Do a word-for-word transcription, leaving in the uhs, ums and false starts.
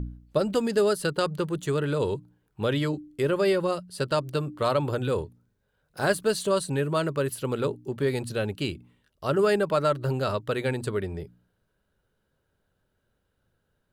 పంతొమ్మిదవ శతాబ్దపు చివరలో మరియు ఇరవైవ శతాబ్దం ప్రారంభంలో ఆస్బెస్టాస్ నిర్మాణ పరిశ్రమలో ఉపయోగించడానికి అనువైన పదార్థంగా పరిగణించబడింది.